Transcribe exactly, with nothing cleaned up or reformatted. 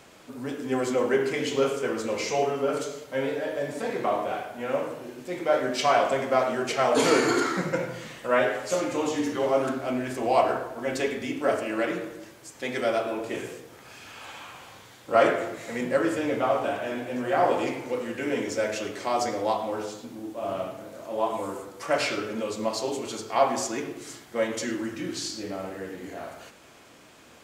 There was no rib cage lift, there was no shoulder lift. I mean, and think about that, you know? Think about your child, think about your childhood. All right? Somebody told you to go under, underneath the water. We're going to take a deep breath. Are you ready? Think about that little kid. Right? I mean, everything about that. And in reality, what you're doing is actually causing a lot more, uh, a lot more pressure in those muscles, which is obviously going to reduce the amount of air that you have.